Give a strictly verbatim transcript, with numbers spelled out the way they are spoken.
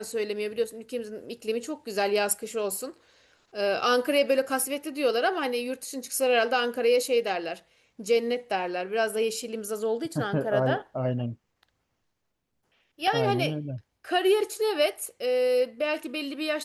söylemiyor biliyorsun. Ülkemizin iklimi çok güzel yaz kış olsun. Ee, Ankara'ya böyle kasvetli diyorlar ama hani yurt dışına çıksalar herhalde Ankara'ya şey derler. Cennet derler. Biraz da yeşilliğimiz az olduğu için Ay- Ankara'da. Aynen. Yani Aynen hani öyle. kariyer için evet, e, belki belli bir